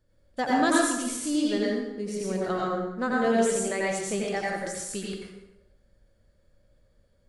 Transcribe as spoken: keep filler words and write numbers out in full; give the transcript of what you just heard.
That must be Stephen, Lucy went on, not noticing Maggie's faint effort to speak.